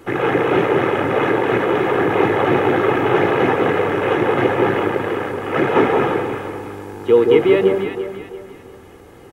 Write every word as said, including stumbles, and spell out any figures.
九节鞭。